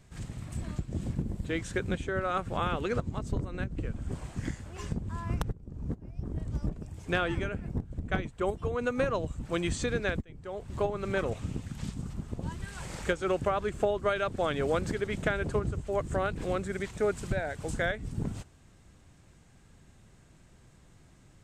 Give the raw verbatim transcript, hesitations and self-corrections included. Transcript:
Jake's getting the shirt off. Wow, look at the muscles on that kid. Now you gotta, guys, don't go in the middle. When you sit in that thing, don't go in the middle. Because it'll probably fold right up on you. One's gonna be kind of towards the front, and one's gonna be towards the back, okay?